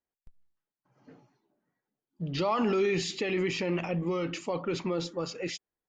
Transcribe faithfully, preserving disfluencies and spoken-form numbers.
John Lewis television advert for Christmas was extremely popular.